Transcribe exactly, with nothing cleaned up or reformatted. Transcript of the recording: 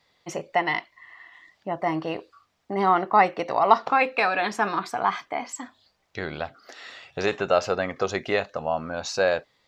Sitten ne jotenkin, ne on kaikki tuolla kaikkeuden samassa lähteessä. Kyllä. Ja sitten taas jotenkin tosi kiehtovaa on myös se, että